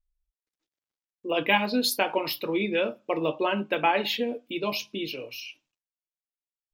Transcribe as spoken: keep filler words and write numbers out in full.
La casa està construïda per la planta baixa i dos pisos.